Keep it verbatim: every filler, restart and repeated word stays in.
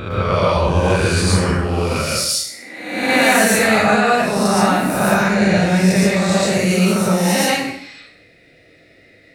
Oh, this is worse.